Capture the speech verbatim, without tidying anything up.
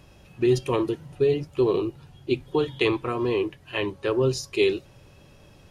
Based on the twelve-tone equal temperament and double scale.